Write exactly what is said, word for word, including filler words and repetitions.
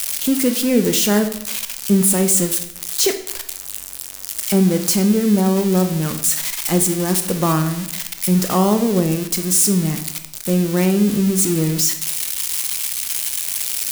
He could hear the sharp, incisive chip and the tender, mellow love notes as he left the barn, and all the way to the sumac they rang in his ears.